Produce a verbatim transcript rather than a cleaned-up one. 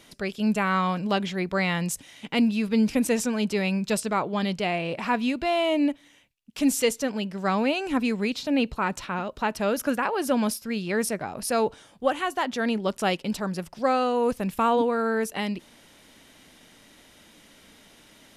breaking down luxury brands, and you've been consistently doing just about one a day. Have you been consistently growing? Have you reached any plateau plateaus? Because that was almost three years ago. So what has that journey looked like in terms of growth and followers? And